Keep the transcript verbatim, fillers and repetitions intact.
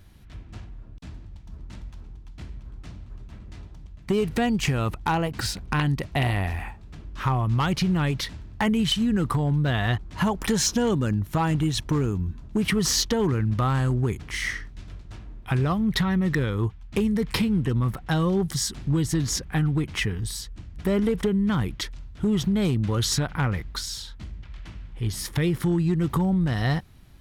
The Adventure of Alex and Air. How a mighty knight and his unicorn mare helped a snowman find his broom, which was stolen by a witch. A long time ago, in the kingdom of elves, wizards and witches, there lived a knight whose name was Sir Alex. His faithful unicorn mare,